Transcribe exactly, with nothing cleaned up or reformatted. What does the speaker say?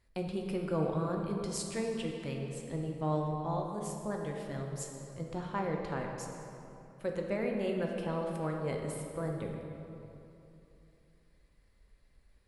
And he can go on into Stranger Things and evolve all the Splendor films into higher times, for the very name of California is splendor.